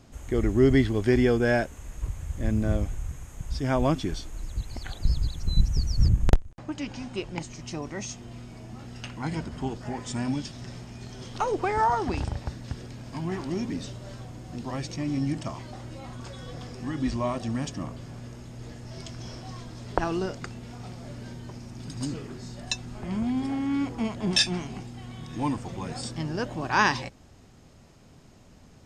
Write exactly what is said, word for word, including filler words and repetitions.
Go to Ruby's, we'll video that and uh, see how lunch is. What did you get, Mister Childers? I got the pulled pork sandwich. Oh, where are we? Oh, we're at Ruby's in Bryce Canyon, Utah. Ruby's Lodge and Restaurant. Now look. Mm. Mm, mm, mm, mm. Wonderful place. And look what I have.